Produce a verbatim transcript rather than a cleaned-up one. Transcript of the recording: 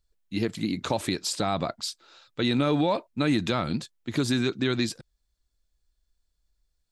you have to get your coffee at Starbucks. But you know what? No, you don't, because there are these